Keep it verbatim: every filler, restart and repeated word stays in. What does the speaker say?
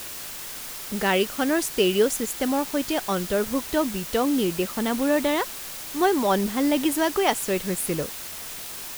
গাড়ীখনৰ ষ্টেৰিঅ' ছিষ্টেমৰ সৈতে অন্তৰ্ভুক্ত বিতং নিৰ্দেশনাবোৰৰ দ্বাৰা মই মন ভাল লাগি যোৱাগৈ আচৰিত হৈছিলোঁ।